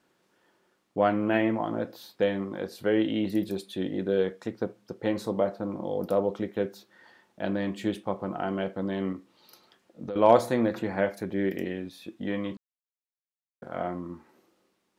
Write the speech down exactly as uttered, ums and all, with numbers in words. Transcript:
one name on it, then it's very easy just to either click the, the pencil button or double click it and then choose pop on I map. And then the last thing that you have to do is you need to um,